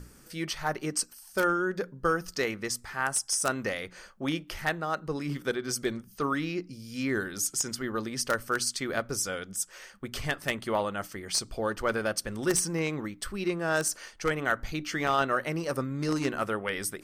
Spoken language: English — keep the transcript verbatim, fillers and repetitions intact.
Refuge had its third birthday this past Sunday. We cannot believe that it has been three years since we released our first two episodes. We can't thank you all enough for your support, whether that's been listening, retweeting us, joining our Patreon, or any of a million other ways that